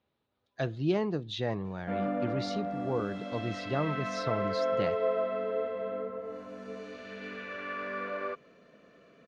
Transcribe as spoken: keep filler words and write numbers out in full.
At the end of January, he received word of his youngest son's death.